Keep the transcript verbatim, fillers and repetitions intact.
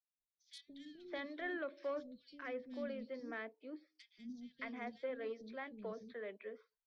Central Lofoten High School is in Matthews and has a Raised Land postal address.